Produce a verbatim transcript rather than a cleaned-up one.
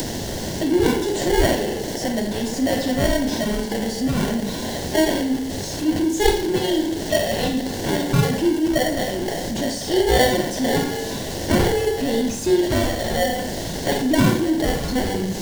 not at all somebody to make your own shows that are smart. Um, you can send me um, and I'll give you a number. Just email it to R U P C R at yahoo dot com.